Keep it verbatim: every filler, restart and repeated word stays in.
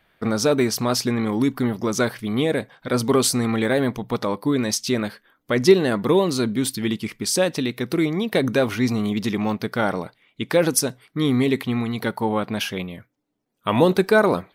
Назады с масляными улыбками в глазах Венеры, разбросанные малярами по потолку и на стенах, поддельная бронза, бюсты великих писателей, которые никогда в жизни не видели Монте-Карло и, кажется, не имели к нему никакого отношения. А Монте-Карло